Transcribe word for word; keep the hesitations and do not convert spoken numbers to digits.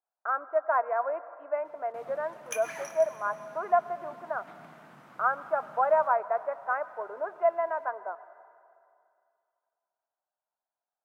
आमच्या कार्यावळीत इव्हेंट मॅनेजरान सुरक्षेचेर मात्तूय लक्ष दिवंक ना. आमच्या बऱ्या वायटाचें कांय पडूनच गेल्लें ना तांकां.